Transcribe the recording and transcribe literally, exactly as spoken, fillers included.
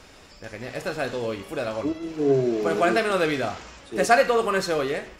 Genial. Esta le sale todo hoy. Furia dragón. Uh, Con el cuarenta menos de vida. Sí. Te sale todo con ese hoy, eh.